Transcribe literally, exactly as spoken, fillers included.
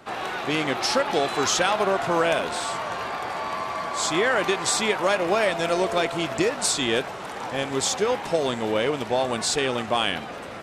being a triple for Salvador Perez. Sierra didn't see it right away, and then it looked like he did see it and was still pulling away when the ball went sailing by him.